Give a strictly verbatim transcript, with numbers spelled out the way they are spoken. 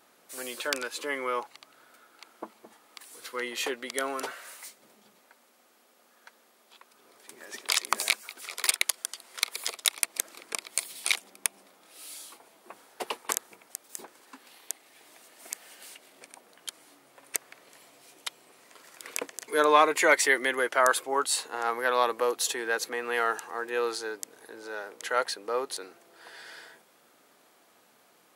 when you turn the steering wheel which way you should be going. If you guys can see that. We got a lot of trucks here at Midway Power Sports. Uh, we got a lot of boats too. That's mainly our, our deal is, uh, is uh, trucks and boats. And